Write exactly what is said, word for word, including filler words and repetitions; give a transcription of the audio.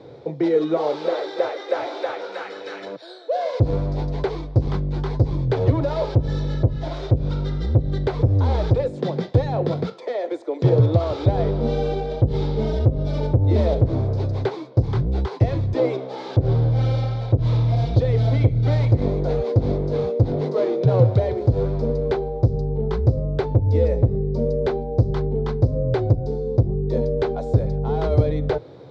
Gonna be a long night, night, night, night, night, night. You know, I had this one, that one. Damn, it's gonna be a long night. Yeah. M D, J P B. You already know, baby. Yeah.